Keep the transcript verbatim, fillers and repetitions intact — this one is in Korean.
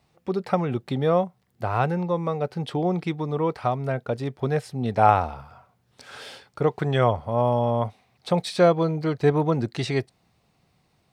뿌듯함을 느끼며 나는 것만 같은 좋은 기분으로 다음 날까지 보냈습니다. 그렇군요. 어, 청취자분들 대부분 느끼시겠